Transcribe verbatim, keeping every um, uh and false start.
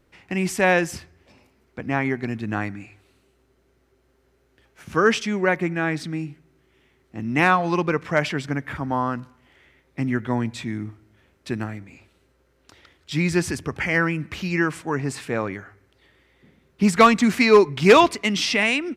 And he says, but now you're going to deny me. First you recognize me, and now a little bit of pressure is going to come on, and you're going to deny me. Jesus is preparing Peter for his failure. He's going to feel guilt and shame